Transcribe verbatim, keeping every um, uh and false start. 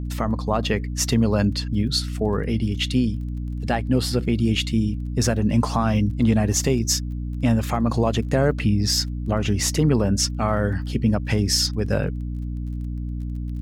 pharmacologic stimulant use for A D H D. The diagnosis of A D H D is at an incline in the United States, and the pharmacologic therapies, largely stimulants, are keeping up pace with it.